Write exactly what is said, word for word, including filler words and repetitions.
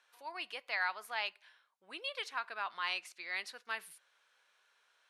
Before we get there, I was like, we need to talk about my experience with my